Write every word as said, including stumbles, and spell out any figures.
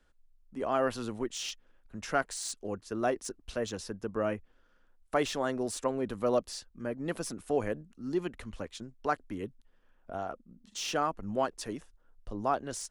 the irises of which contracts or dilates at pleasure, said Debray. Facial angles strongly developed, magnificent forehead, livid complexion, black beard, uh, sharp and white teeth, politeness